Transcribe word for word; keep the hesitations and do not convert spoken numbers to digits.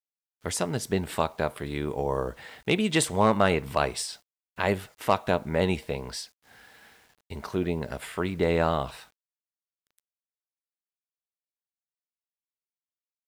or something that's been fucked up for you, or maybe you just want my advice. I've fucked up many things, including a free day off.